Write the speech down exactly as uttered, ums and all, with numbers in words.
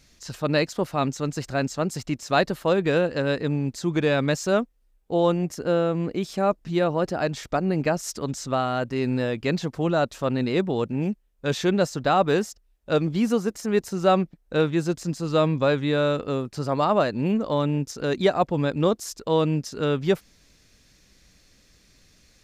von der Expo Farm zwanzig dreiundzwanzig, die zweite Folge äh, im Zuge der Messe. Und ähm, ich habe hier heute einen spannenden Gast, und zwar den äh, Gensche Polat von den E-Boten. Äh, schön, dass du da bist. Ähm, wieso sitzen wir zusammen? Äh, wir sitzen zusammen, weil wir äh, zusammen arbeiten und äh, ihr Apomap nutzt und äh, wir